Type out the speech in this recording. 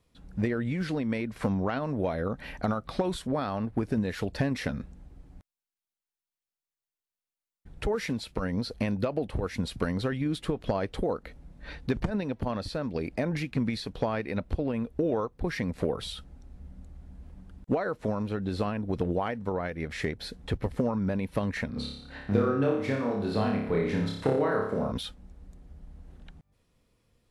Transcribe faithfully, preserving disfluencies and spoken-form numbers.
They are usually made from round wire and are close wound with initial tension. Torsion springs and double torsion springs are used to apply torque. Depending upon assembly, energy can be supplied in a pulling or pushing force. Wire forms are designed with a wide variety of shapes to perform many functions. There are no general design equations for wire forms.